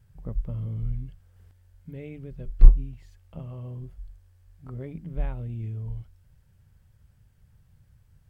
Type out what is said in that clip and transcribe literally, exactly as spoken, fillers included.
microphone made with a piece of great value